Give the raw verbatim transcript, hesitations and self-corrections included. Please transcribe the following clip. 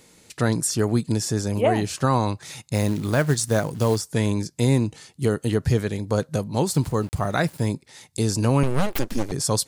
strengths, your weaknesses, and yeah. where you're strong, and leverage that those things in your your pivoting. But the most important part, I think, is knowing when to pivot. So